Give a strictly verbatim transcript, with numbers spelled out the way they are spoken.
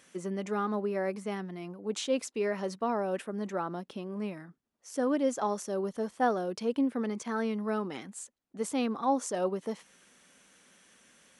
is in the drama we are examining, which Shakespeare has borrowed from the drama King Lear. So it is also with Othello, taken from an Italian romance. The same also with the